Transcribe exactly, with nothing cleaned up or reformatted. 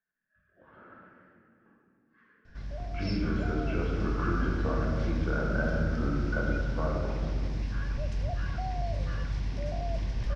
Jesus has just recruited Simon Peter and Andrew as his disciples.